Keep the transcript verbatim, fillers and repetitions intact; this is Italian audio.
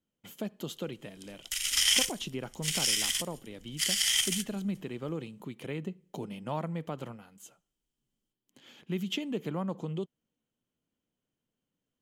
Perfetto storyteller, capace di raccontare la propria vita e di trasmettere i valori in cui crede con enorme padronanza. Le vicende che lo hanno condotto